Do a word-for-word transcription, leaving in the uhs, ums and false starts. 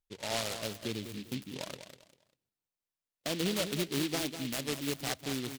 who are as good as you think you are. And he, he, he might never be a top three